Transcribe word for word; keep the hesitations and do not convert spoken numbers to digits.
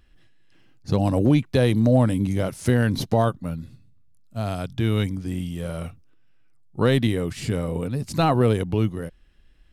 So on a weekday morning, you got Farron Sparkman uh, doing the uh, radio show, and it's not really a bluegrass.